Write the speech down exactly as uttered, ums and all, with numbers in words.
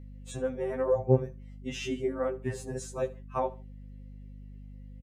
Is it a man or a woman? Is she here on business? Like, how